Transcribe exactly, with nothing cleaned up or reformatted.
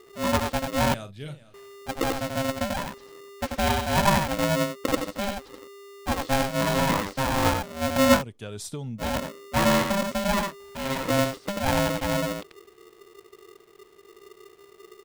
Glädje. Mörkare stunder.